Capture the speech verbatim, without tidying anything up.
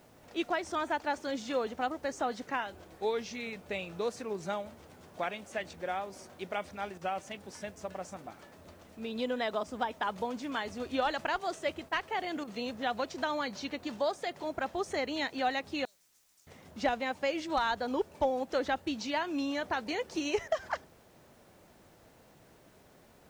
E quais são as atrações de hoje? Fala para o pessoal de casa. Hoje tem Doce Ilusão, quarenta e sete graus e para finalizar cem por cento só para sambar. Menino, o negócio vai estar tá bom demais, viu? E olha, para você que tá querendo vir, já vou te dar uma dica que você compra a pulseirinha e olha aqui, ó. Já vem a feijoada no ponto, eu já pedi a minha, tá bem aqui.